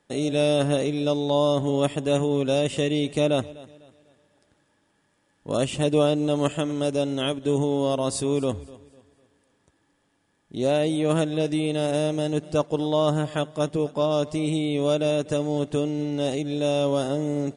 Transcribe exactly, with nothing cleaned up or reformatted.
لا إله إلا الله وحده لا شريك له، وأشهد أن محمدًا عبده ورسوله. يا أيها الذين آمنوا اتقوا الله حق تقاته ولا تموتن إلا وأنتم